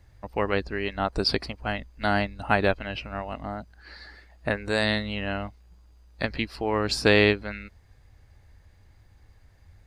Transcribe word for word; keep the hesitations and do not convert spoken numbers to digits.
four by three, not the sixteen point nine high definition or whatnot. And then, you know, M P four save and